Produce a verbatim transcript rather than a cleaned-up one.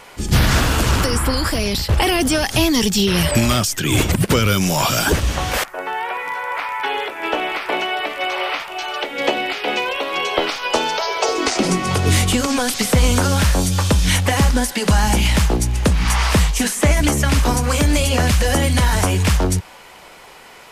Ти слухаєш Радіо Енерджі. Настрій перемога. You must be single, that must be why you sent me some poem the other night.